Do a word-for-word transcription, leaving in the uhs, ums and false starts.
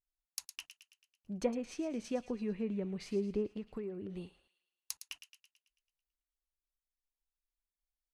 Njahĩ ciarĩ cia kũhiũhĩria mũciĩ irĩ gĩkũyũ-inĩ.